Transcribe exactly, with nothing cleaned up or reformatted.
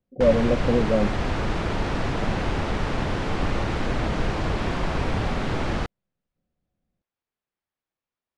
Quedaron las cosas.